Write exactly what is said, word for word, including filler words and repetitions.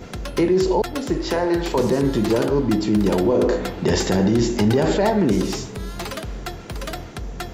It is always a challenge for them to juggle between their work, their studies, and their families.